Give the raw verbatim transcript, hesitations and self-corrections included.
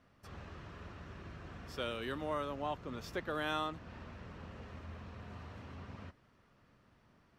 So you're more than welcome to stick around.